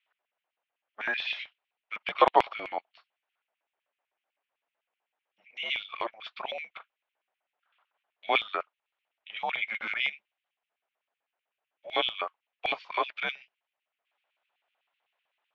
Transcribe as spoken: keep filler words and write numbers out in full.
ماشي، اديك اربع اختيارات: نيل ارمسترونج ولا يوري جاجارين ولا باز ألدرين